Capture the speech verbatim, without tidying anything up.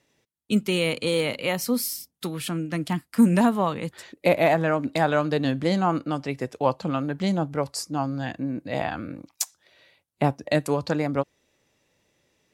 inte är, är, är så stor som den kanske kunde ha varit. Eller om, eller om det nu blir någon, något riktigt åtal, om det blir något brotts, någon, eh, ett, ett åtal i en brott.